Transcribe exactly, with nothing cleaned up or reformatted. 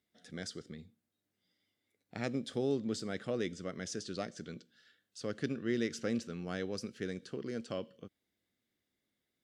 to mess with me. I hadn't told most of my colleagues about my sister's accident, so I couldn't really explain to them why I wasn't feeling totally on top of